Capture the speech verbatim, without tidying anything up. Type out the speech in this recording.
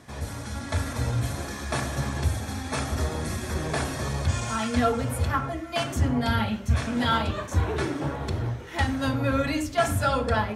I know it's happening tonight, night, and the mood is just so right.